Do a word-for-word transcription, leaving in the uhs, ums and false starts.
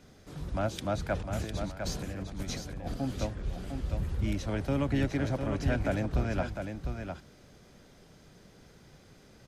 más, más capaces, más capaces de conjunto, conjunto. Y sobre todo lo que yo quiero es aprovechar el talento de la talento de la